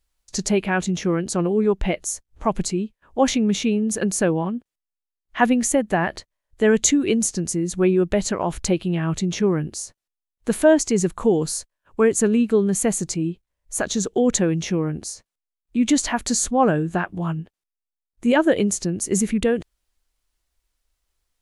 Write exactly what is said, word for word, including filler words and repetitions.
to take out insurance on all your pets, property, washing machines, and so on. Having said that, there are two instances where you are better off taking out insurance. The first is, of course, where it's a legal necessity, such as auto insurance. You just have to swallow that one. The other instance is if you don't